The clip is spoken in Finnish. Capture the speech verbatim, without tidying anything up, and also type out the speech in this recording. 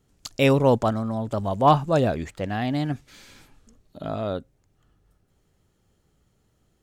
Euroopan on oltava vahva ja yhtenäinen.